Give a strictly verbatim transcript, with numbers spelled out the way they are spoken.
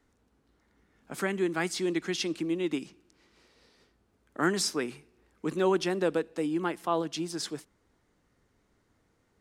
A friend who invites you into Christian community earnestly, with no agenda, but that you might follow Jesus with